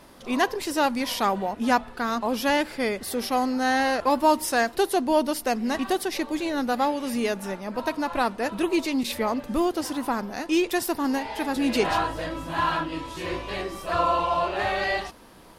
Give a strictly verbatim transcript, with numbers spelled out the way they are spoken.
I na tym się zawieszało. Jabłka, orzechy, suszone owoce, to co było dostępne i to co się później nadawało do zjedzenia, bo tak naprawdę drugi dzień świąt było to zrywane i częstowane przeważnie dzieci.